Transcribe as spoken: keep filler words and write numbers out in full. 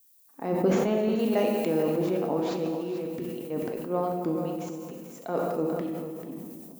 I personally like the version of Shaggy rapping in the background to mix things up a bit.